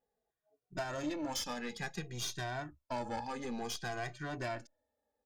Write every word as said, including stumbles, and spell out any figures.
برای مشارکت بیشتر، آواهای مشترک را در